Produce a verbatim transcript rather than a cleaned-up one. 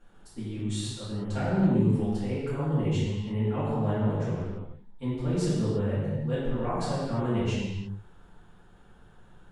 The use of an entirely new voltaic combination in an alkaline electrode, in place of the lead-lead peroxide combination.